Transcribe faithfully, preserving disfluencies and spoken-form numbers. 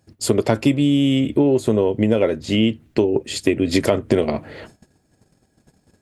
その焚き火をその見ながらじーっとしてる時間っていうのが